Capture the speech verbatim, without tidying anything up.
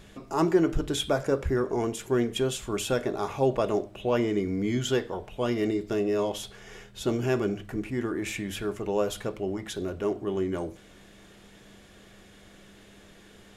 I'm going to put this back up here on screen just for a second. I hope I don't play any music or play anything else. So I'm having computer issues here for the last couple of weeks and I don't really know